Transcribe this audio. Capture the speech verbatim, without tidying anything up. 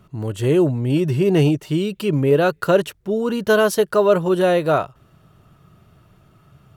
मुझे उम्मीद ही नहीं थी कि मेरा खर्च पूरी तरह से कवर हो जाएगा।